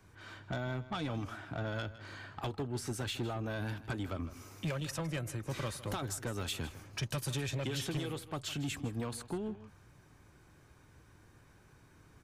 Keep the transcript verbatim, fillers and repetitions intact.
Mają autobusy zasilane paliwem. I oni chcą więcej po prostu. Tak, zgadza się. Czyli to, co dzieje się na Bliskim... Jeszcze nie rozpatrzyliśmy wniosku.